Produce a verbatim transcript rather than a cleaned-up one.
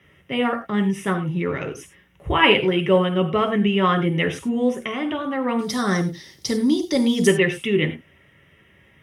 They are unsung heroes, quietly going above and beyond in their schools and on their own time to meet the needs of their students.